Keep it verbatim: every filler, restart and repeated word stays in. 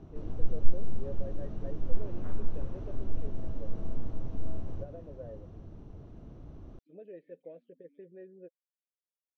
ज़्यादा मजा आएगा, समझ रहे? इससे कॉस्ट इफेक्टिवनेस